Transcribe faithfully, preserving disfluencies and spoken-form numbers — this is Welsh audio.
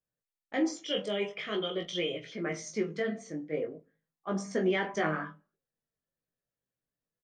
Yn strydoedd canol y dref lle mae stiwdants yn byw, ond syniad da.